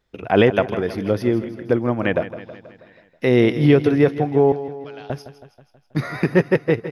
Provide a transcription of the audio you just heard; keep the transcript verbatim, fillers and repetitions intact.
aleta, por decirlo así de, de alguna manera. Eh, y otros días pongo baladas.